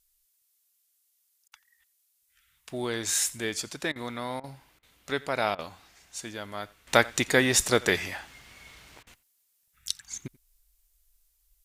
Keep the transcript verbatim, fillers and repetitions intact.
Pues de hecho te tengo uno preparado. Se llama táctica y estrategia.